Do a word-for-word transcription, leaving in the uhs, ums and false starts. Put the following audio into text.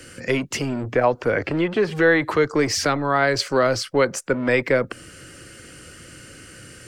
eighteen Delta. Can you just very quickly summarize for us what's the makeup